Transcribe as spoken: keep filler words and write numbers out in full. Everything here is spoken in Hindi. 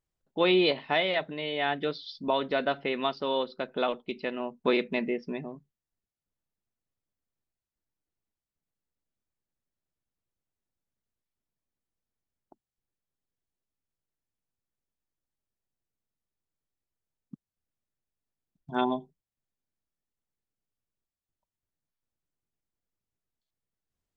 कोई है अपने यहाँ जो बहुत ज्यादा फेमस हो, उसका क्लाउड किचन हो, कोई अपने देश में हो? हाँ।